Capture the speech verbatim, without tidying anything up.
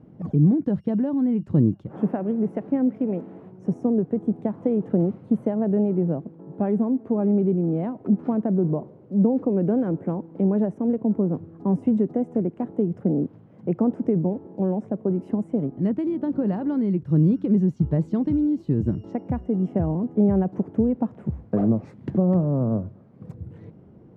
et monteur câbleur en électronique. Je fabrique des circuits imprimés. Ce sont de petites cartes électroniques qui servent à donner des ordres. Par exemple, pour allumer des lumières ou pour un tableau de bord. Donc on me donne un plan et moi j'assemble les composants. Ensuite, je teste les cartes électroniques. Et quand tout est bon, on lance la production en série. Nathalie est incollable en électronique, mais aussi patiente et minutieuse. Chaque carte est différente et il y en a pour tout et partout. Elle marche pas.